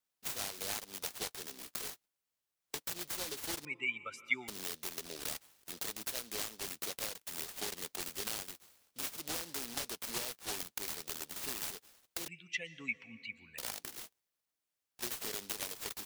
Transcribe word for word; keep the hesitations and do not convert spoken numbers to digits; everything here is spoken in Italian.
dalle armi da fuoco nemiche. Ottimizzò le forme dei bastioni e delle mura, introducendo angoli più aperti e forme poligonali, distribuendo in modo più equo il peso delle difese e riducendo i punti vulnerabili. Questo rendeva le fortificazioni